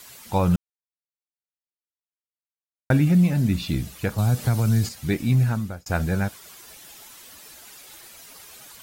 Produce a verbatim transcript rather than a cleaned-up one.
قانون علیه می اندیشید که خواهد توانست به این هم بسنده نکند.